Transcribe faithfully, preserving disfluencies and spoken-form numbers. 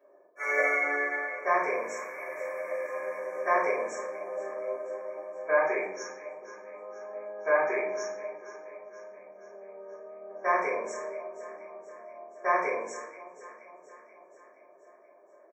Settings. Settings. Settings. Settings. Settings. Settings.